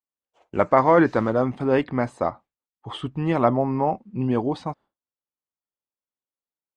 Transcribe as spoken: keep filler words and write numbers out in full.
La parole est à Madame Frédérique Massat, pour soutenir l'amendement numéro cinq.